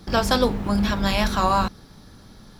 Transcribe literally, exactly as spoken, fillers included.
เราสรุปมึงทำอะไรให้เขาอะ